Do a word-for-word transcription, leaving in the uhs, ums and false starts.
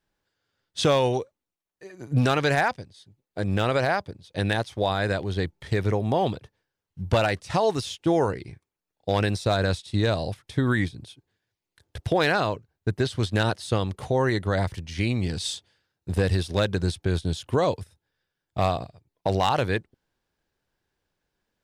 So none of it happens. None of it happens. And that's why that was a pivotal moment. But I tell the story on Inside S T L for two reasons. To point out that this was not some choreographed genius that has led to this business growth. Uh, a lot of it